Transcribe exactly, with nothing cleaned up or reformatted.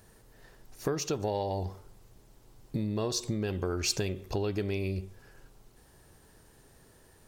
First of all, most members think polygamy